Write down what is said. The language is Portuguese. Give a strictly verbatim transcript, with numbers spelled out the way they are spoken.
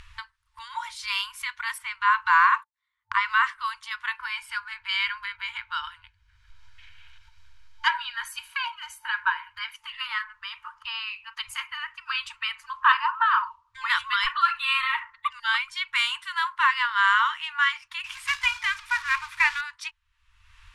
com urgência pra ser babá. Aí marcou um dia pra conhecer o bebê, era um bebê reborn. A menina se fez nesse trabalho, deve ter ganhado bem, porque eu tenho certeza que mãe de Bento não paga mal. Mãe de Bento é blogueira. Mãe de Bento não paga mal, e mas o que, que você tem tanto pra fazer pra ficar no